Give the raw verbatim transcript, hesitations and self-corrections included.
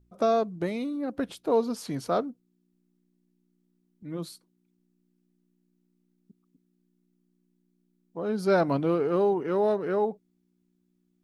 tá bem apetitoso assim, sabe? Meus- Pois é, mano. Eu, eu, eu, eu